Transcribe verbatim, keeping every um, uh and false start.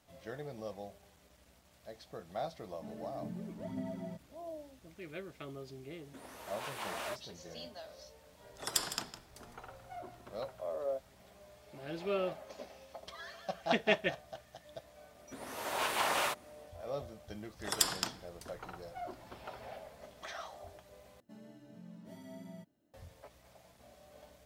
Journeyman level. Expert master level, wow. I don't think I've ever found those in game. I don't think they're just in game. I've seen those. Well, alright. Might as well. I love that the nuclear detonation have affected that.